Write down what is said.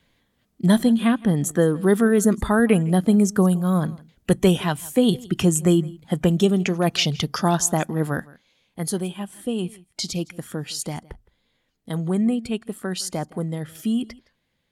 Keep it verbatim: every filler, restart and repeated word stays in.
Nothing happens. The river isn't parting. Nothing is going on. But they have faith because they have been given direction to cross that river. And so they have faith to take the first step. And when they take the first step, when their feet